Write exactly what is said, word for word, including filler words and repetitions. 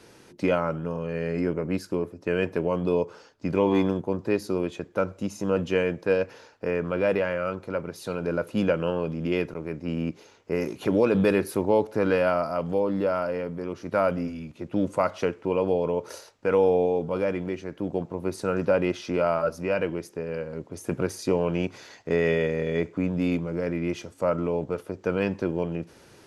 Tutti hanno e io capisco effettivamente quando ti trovi in un contesto dove c'è tantissima gente, eh, magari hai anche la pressione della fila, no, di dietro che ti eh, che vuole bere il suo cocktail e ha, ha voglia e ha velocità di che tu faccia il tuo lavoro, però magari invece tu con professionalità riesci a sviare queste, queste pressioni eh, e quindi magari riesci a farlo perfettamente con il